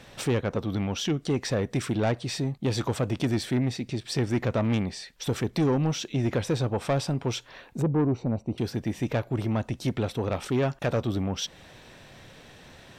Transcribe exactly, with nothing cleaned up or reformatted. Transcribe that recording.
Φία κατά του δημοσίου και εξαετή φυλάκιση για συκοφαντική δυσφήμιση και ψευδή καταμήνυση. Στο εφετείο όμως, οι δικαστές αποφάσισαν πως δεν μπορούσε να στοιχειοθετηθεί κακουργηματική πλαστογραφία κατά του δημοσίου.